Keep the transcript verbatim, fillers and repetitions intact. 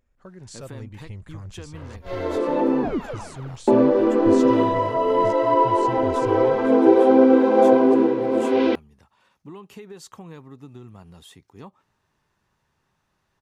Hargan suddenly became conscious of it. Consumed so much 물론 케이비에스 콩 앱으로도 늘 만날 수 있고요.